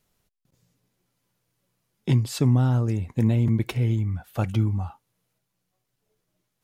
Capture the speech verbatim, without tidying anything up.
In Somali the name became Faduma.